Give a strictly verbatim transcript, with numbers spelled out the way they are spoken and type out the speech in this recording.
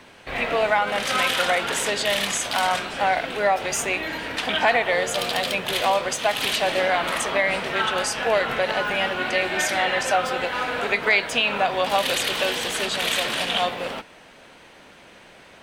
People around them to make the right decisions. Um, are, we're obviously competitors, and I think we all respect each other. Um, it's a very individual sport, but at the end of the day, we surround ourselves with a, with a great team that will help us with those decisions and, and help it.